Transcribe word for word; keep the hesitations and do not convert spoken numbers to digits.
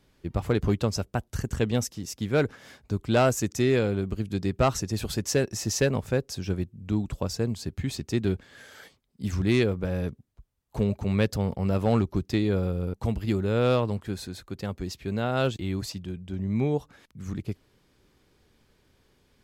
Et parfois, les producteurs ne savent pas très très bien ce qu'ils, ce qu'ils veulent. Donc là, c'était euh, le brief de départ, c'était sur cette scène, ces scènes en fait. J'avais deux ou trois scènes, je ne sais plus. C'était de, ils voulaient euh, bah, qu'on, qu'on mette en, en avant le côté euh, cambrioleur, donc euh, ce, ce côté un peu espionnage, et aussi de, de l'humour. Ils voulaient quelque